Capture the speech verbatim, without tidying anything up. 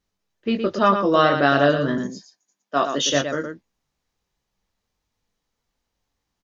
People talk a lot about omens, thought the shepherd.